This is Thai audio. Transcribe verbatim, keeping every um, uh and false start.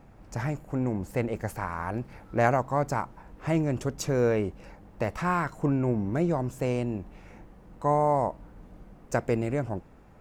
จะให้คุณหนุ่มเซ็นเอกสารแล้วเราก็จะให้เงินชดเชยแต่ถ้าคุณหนุ่มไม่ยอมเซ็นก็จะเป็นในเรื่องของ